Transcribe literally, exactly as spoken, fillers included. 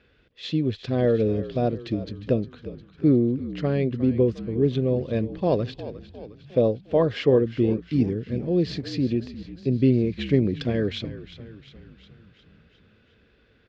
She was tired of the platitudes of Dunk, who, trying to be both original and polished, fell far short of being either and always succeeded in being extremely tiresome.